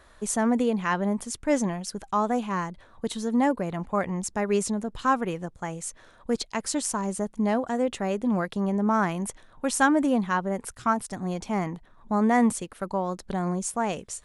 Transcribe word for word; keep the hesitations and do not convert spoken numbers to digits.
some of the inhabitants as prisoners with all they had, which was of no great importance by reason of the poverty of the place, which exerciseth no other trade than working in the mines, where some of the inhabitants constantly attend, while none seek for gold, but only slaves.